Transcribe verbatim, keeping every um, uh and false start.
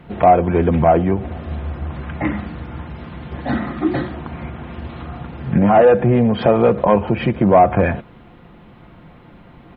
तालिबुल इल्म भाइयों, निहायत ही मुसर्रत और खुशी की बात है